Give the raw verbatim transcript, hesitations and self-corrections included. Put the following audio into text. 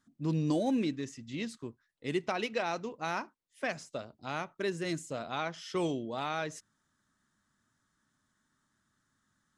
no nome desse disco, ele tá ligado à festa, à presença, a show, a